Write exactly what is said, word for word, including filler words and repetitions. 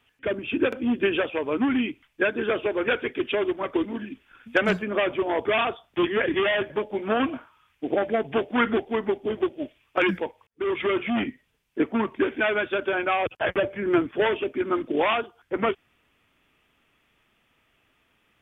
Comme ici, il déjà sauvé nous, il y a déjà sauvé, il y a quelque chose de moins que nous. Il y a mettre une radio en place, il y a beaucoup de monde, vous comprenez beaucoup et beaucoup et beaucoup et beaucoup à l'époque. Mais aujourd'hui, écoute, les filles avaient un certain âge, elles n'ont plus le même force, et plus le même courage, et moi,